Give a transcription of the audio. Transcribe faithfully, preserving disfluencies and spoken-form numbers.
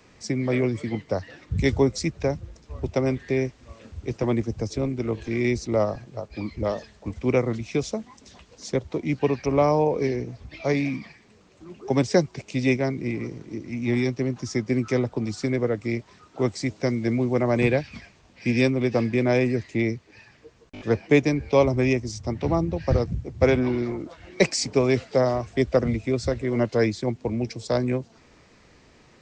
sin mayor dificultad, que coexista justamente esta manifestación de lo que es la, la, la cultura religiosa, ¿cierto? Y por otro lado, eh, hay comerciantes que llegan eh, y evidentemente se tienen que dar las condiciones para que coexistan de muy buena manera, pidiéndole también a ellos que respeten todas las medidas que se están tomando para, para el éxito de esta fiesta religiosa, que es una tradición por muchos años